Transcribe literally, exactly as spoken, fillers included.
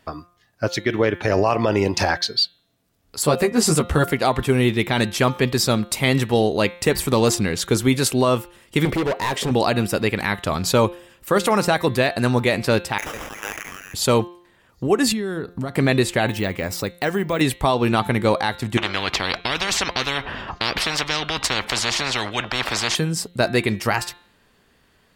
Um, that's a good way to pay a lot of money in taxes. So I think this is a perfect opportunity to kind of jump into some tangible like tips for the listeners, because we just love giving people actionable items that they can act on. So first I want to tackle debt, and then we'll get into tax. So what is your recommended strategy, I guess? Like, everybody's probably not going to go active duty military. Are there some other options available to physicians or would-be physicians that they can drastically?